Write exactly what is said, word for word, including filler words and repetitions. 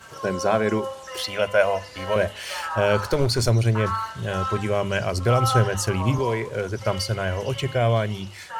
v tom závěru tříletého vývoje. K tomu se samozřejmě podíváme a zbilancujeme celý vývoj, zeptám se na jeho očekávání,